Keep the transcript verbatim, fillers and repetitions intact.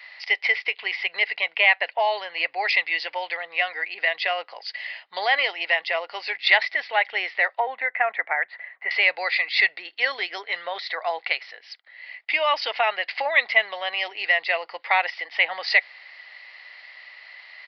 statistically significant gap at all in the abortion views of older and younger evangelicals. Millennial evangelicals are just as likely as their older counterparts to say abortion should be illegal in most or all cases. Pew also found that four in ten millennial evangelical Protestants say homosexuality